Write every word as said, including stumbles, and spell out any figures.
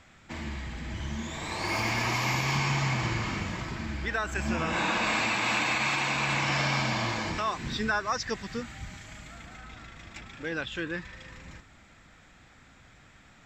Bir daha ses ver abi. Tamam. Şimdi abi aç kaputu. Beyler şöyle.